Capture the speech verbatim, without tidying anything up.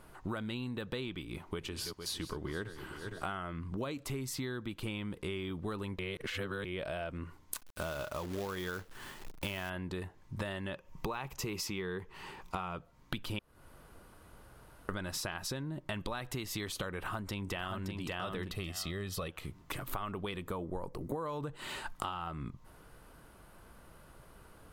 remained a baby, which is which super is weird. weird. Um, White Tayseer became a whirling shivery, um, uh, a warrior, and then Black Tayseer uh, became an assassin, and Black Tayseer started hunting down hunting the down other Tayseers, like found a way to go world to world. Um,